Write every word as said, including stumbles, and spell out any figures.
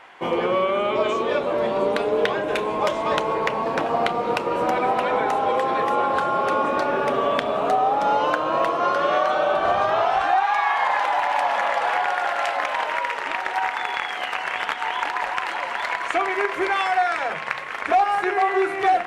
Son im Finale, Maximum Respekt!